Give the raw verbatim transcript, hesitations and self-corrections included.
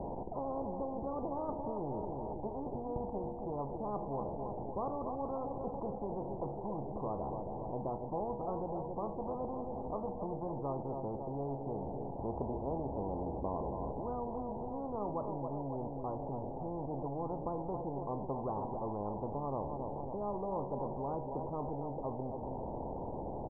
And they don't have to. The E P A takes care of tap water. Bottled water is considered a food product, and thus falls under the responsibility of the Food and Drug Association. There could be anything in these bottles. Well, we do know what ingredients are contained in the water by looking on the wrap around the bottle. There are laws that oblige the companies of these